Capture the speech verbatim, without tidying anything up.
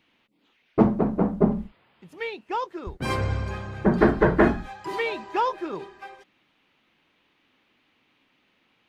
It's me, Goku! It's me, Goku!